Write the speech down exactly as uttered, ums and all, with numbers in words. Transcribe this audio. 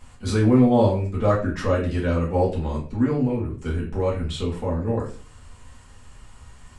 As they went along, the doctor tried to get out of Altamont the real motive that had brought him so far north.